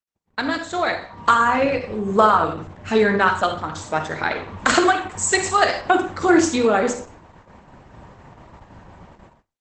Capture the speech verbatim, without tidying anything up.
I'm not short. I love how you're not self-conscious about your height. I'm like six foot. Of course you are.